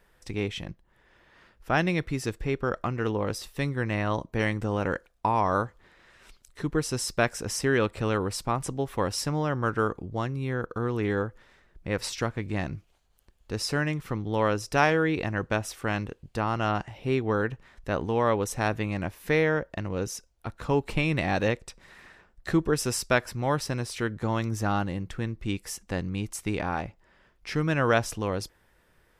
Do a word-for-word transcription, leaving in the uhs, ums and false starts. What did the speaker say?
Investigation. Finding a piece of paper under Laura's fingernail bearing the letter R, Cooper suspects a serial killer responsible for a similar murder one year earlier may have struck again. Discerning from Laura's diary and her best friend Donna Hayward that Laura was having an affair and was a cocaine addict, Cooper suspects more sinister goings-on in Twin Peaks than meets the eye. Truman arrests Laura's